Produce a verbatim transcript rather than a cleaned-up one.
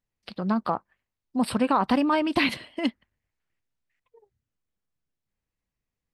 けどなんか、もうそれが当たり前みたいな